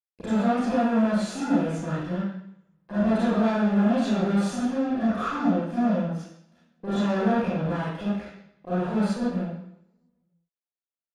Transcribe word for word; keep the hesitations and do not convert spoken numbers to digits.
The vitamin of C is matter, the mitochondrial nature receiving and calming feelings, which are awakened by kick or horsewhipping.